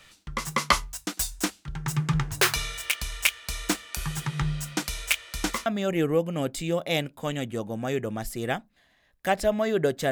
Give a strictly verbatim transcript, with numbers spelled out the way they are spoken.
Gima miyo riwruogno tiyo en konyo jogo moyudo masira kata moyudo chandruok